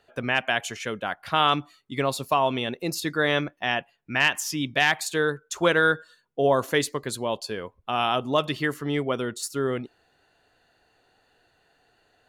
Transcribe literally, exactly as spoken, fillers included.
the matt baxter show dot com. You can also follow me on Instagram at Matt C. Baxter, Twitter, or Facebook as well, too. Uh, I'd love to hear from you, whether it's through an